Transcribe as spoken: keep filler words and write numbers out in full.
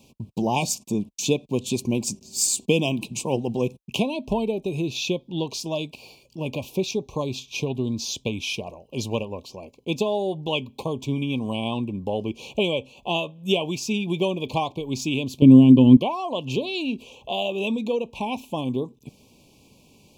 blast the ship, which just makes it spin uncontrollably. Can I point out that his ship looks like like a Fisher-Price children's space shuttle is what it looks like. It's all like cartoony and round and bulby. Anyway, uh, yeah, we see we go into the cockpit, we see him spinning around going, golly gee. Uh, then we go to Pathfinder.